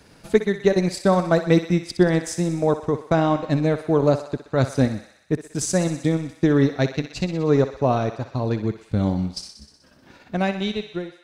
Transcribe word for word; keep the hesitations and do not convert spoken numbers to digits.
figured getting stoned might make the experience seem more profound and therefore less depressing. It's the same doom theory I continually apply to Hollywood films. And I needed Grace.